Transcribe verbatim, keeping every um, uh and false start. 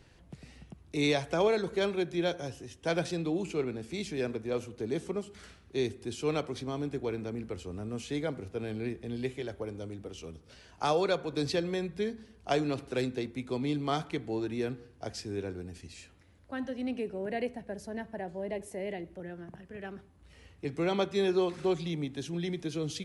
Eh, hasta ahora los que han retirado, están haciendo uso del beneficio y han retirado sus teléfonos este, son aproximadamente cuarenta mil personas. No llegan, pero están en el, en el eje de las cuarenta mil personas. Ahora potencialmente hay unos treinta y pico mil más que podrían acceder al beneficio. ¿Cuánto tienen que cobrar estas personas para poder acceder al programa? Al programa? El programa tiene do, dos límites. Un límite son